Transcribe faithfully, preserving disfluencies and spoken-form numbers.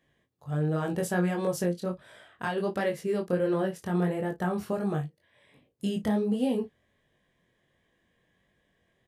Cuando antes habíamos hecho algo parecido, pero no de esta manera tan formal. Y también